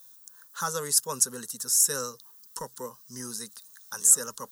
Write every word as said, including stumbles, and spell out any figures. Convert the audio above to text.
has a responsibility to sell proper music and yeah. sell a proper